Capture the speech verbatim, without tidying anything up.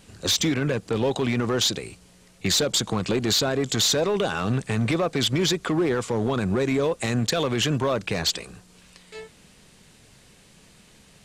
a student at the local university. He subsequently decided to settle down and give up his music career for one in radio and television broadcasting.